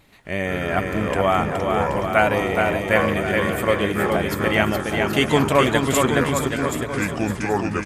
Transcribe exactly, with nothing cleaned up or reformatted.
Eh, appunto a, a portare a termine delle frodi alimentari. Speriamo, speriamo che i controlli da questo punto di vista